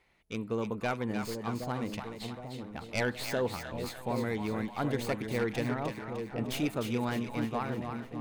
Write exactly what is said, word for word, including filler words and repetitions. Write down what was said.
in global governance on climate change. Now, Eric Sohan is former U N Undersecretary General and Chief of U N Environment.